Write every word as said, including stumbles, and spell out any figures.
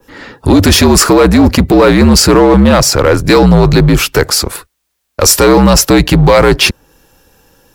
Вытащил из холодилки половину сырого мяса, разделанного для бифштексов. Оставил на стойке бара